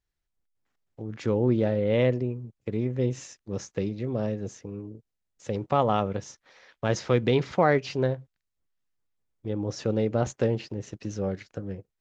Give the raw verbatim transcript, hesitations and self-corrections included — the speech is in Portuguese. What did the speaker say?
O Joe e a Ellie, incríveis. Gostei demais, assim, sem palavras. Mas foi bem forte, né? Me emocionei bastante nesse episódio também.